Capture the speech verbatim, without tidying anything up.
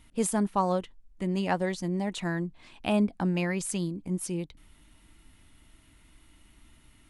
His son followed, then the others in their turn, and a merry scene ensued.